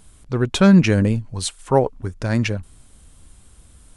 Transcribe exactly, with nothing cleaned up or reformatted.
The return journey was fraught with danger.